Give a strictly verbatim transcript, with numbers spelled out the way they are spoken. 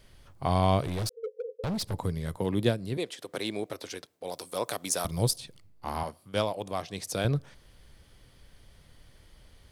A ja som veľmi spokojný. Ako ľudia, neviem, či to príjmú, pretože bola to veľká bizárnosť a veľa odvážnych scén.